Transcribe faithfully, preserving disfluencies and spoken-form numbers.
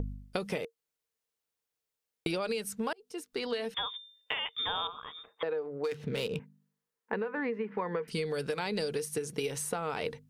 Okay. The audience might just be laughing with me. Another easy form of humor that I noticed is the aside.